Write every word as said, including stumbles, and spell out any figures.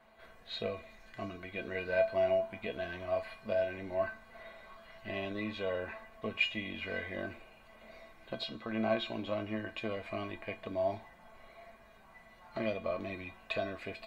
So I'm going to be getting rid of that plant. I won't be getting anything off that anymore. And these are Butch Teas right here. Got some pretty nice ones on here too. I finally picked them all. I got about maybe ten or fifteen